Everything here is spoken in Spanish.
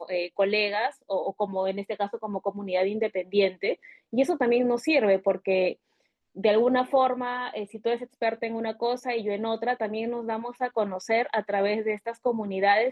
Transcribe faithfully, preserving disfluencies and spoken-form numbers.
eh, colegas o, o como en este caso como comunidad independiente, y eso también nos sirve porque de alguna forma, eh, si tú eres experta en una cosa y yo en otra, también nos damos a conocer a través de estas comunidades